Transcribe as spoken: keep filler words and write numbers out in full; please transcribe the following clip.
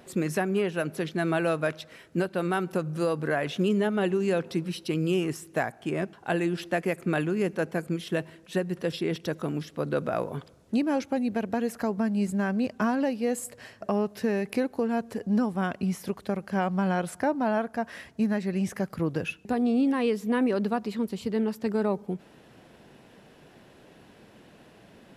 zamierzam coś namalować, no to mam to w wyobraźni. Namaluję, oczywiście nie jest takie, ale już tak jak maluję, to tak myślę, żeby to się jeszcze komuś podobało. Nie ma już pani Barbary Skaubani z nami, ale jest od kilku lat nowa instruktorka malarska, malarka Nina Zielińska-Krudysz. Pani Nina jest z nami od dwa tysiące siedemnastego roku.